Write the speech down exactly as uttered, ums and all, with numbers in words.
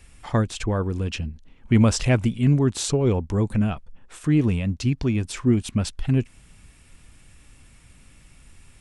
hearts to our religion. We must have the inward soil broken up. Freely and deeply its roots must penetrate